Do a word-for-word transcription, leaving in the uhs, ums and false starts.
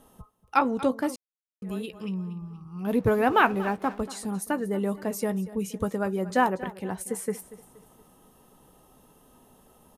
Ho avuto occasione di, mhmm, riprogrammarlo. In realtà poi ci sono state delle occasioni in cui si poteva viaggiare perché la stessa es